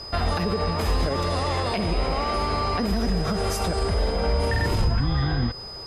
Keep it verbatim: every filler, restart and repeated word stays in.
I would not hurt anyone. I'm not a monster.